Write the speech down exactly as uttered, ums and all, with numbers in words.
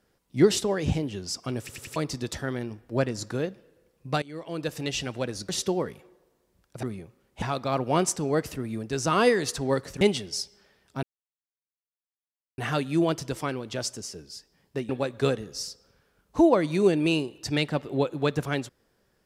Your story hinges on if you're going to determine what is good by your own definition of what is your story through you. How God wants to work through you and desires to work through hinges on how you want to define what justice is, that you know what good is. Who are you and me to make up what, what defines